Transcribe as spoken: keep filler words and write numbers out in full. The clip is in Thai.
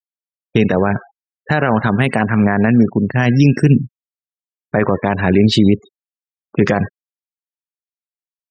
เพียงแต่ว่าถ้าเราทำให้การทำงานนั้นมีคุณค่ายิ่งขึ้นไปกว่าการหาเลี้ยงชีวิตคือการ